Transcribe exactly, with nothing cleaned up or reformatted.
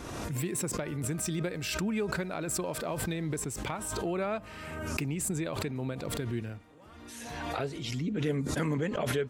Wie ist das bei Ihnen? Sind Sie lieber im Studio, können alles so oft aufnehmen, bis es passt, oder genießen Sie auch den Moment auf der Bühne? Also ich liebe den Moment auf der